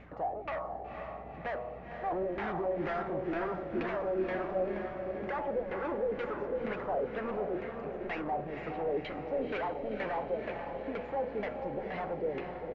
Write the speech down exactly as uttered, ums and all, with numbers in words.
But are you going back and forth? That's a bit really difficult because everybody explain that whole situation. Simply, I think that it's such that to have a day.